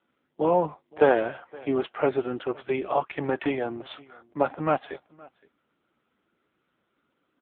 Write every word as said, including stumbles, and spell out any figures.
While there, he was president of the Archimedeans Mathematics.